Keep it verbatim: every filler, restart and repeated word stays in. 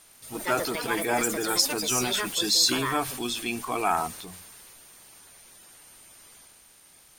Votato tre gare della stagione successiva, fu svincolato.